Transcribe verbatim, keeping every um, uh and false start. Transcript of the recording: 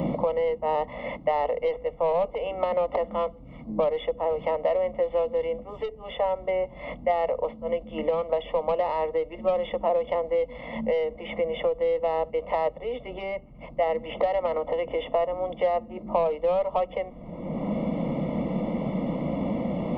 کنه و در ارتفاعات این مناطق هم بارش پراکنده رو انتظار داریم. روز دوشنبه در استان گیلان و شمال اردبیل بارش پراکنده پیش بینی شده و به تدریج دیگه در بیشتر مناطق کشورمون جوی پایدار حاکم